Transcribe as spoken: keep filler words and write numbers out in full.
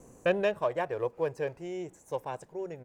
นั้นนั้นขออนุญาตเดี๋ยวรบกวนเชิญที่โซฟาสักครู่หนึ่ง